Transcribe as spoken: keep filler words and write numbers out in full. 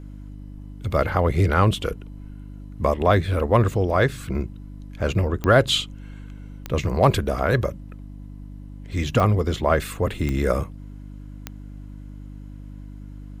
about how he announced it, about life. He's had a wonderful life and has no regrets, doesn't want to die, but he's done with his life what he uh,